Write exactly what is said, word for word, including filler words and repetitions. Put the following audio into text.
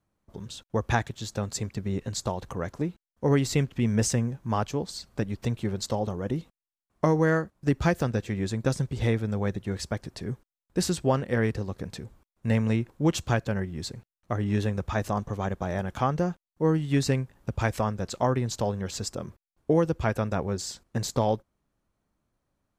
problems where packages don't seem to be installed correctly, or where you seem to be missing modules that you think you've installed already, or where the Python that you're using doesn't behave in the way that you expect it to. This is one area to look into, namely, which Python are you using? Are you using the Python provided by Anaconda, or are you using the Python that's already installed in your system, or the Python that was installed